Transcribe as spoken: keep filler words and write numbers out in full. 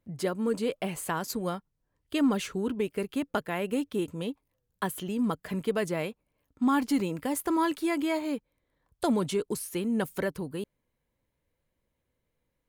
جب مجھے احساس ہوا کہ مشہور بیکر کے پکائے گئے کیک میں اصلی مکھن کے بجائے مارجرین کا استعمال کیا گیا ہے تو مجھے اس سے نفرت ہو گئی۔